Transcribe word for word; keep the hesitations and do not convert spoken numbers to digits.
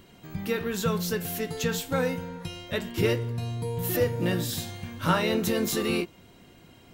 Get results that fit just right at Kit Fitness. High intensity